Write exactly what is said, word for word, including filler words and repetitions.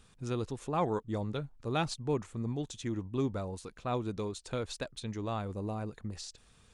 There's a little flower up yonder, the last bud from the multitude of bluebells that clouded those turf steps in July with a lilac mist.